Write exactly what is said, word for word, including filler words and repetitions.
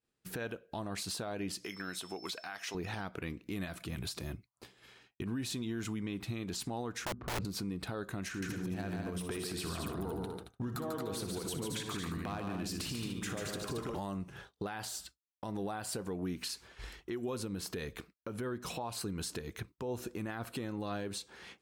fed on our society's ignorance of what was actually happening in Afghanistan. In recent years, we maintained a smaller troop presence in the entire country than we had in most bases around the world. Regardless of what smokescreen Biden and his team tries to put on last on the last several weeks, it was a mistake, a very costly mistake, both in Afghan lives